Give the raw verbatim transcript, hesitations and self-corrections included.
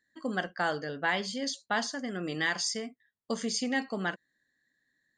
L'Oficina Comarcal del Bages passa a denominar-se Oficina Comarcal